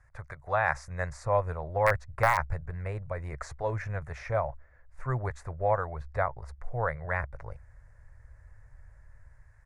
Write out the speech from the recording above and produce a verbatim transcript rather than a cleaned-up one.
took the glass, and then saw that a large gap had been made by the explosion of the shell, through which the water was doubtless pouring rapidly.